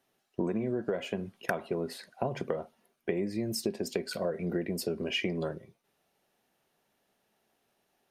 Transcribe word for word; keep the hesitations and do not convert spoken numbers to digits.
Linear regression, calculus, algebra, Bayesian statistics are ingredients of machine learning.